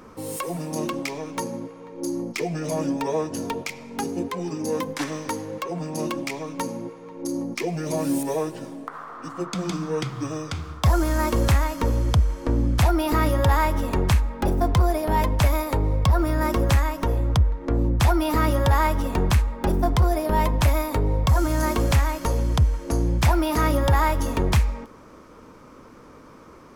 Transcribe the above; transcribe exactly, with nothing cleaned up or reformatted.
Show me how you like it. Show me how you like it. Put that booty right there. Show me how you like it. Show me how you like it. Put that booty right there. Tell me like you like it. Tell me how you like it. If I put it right there. Tell me like you like it. Tell me how you like it. If I put it right there. Tell me like you like it. Tell me how you like it.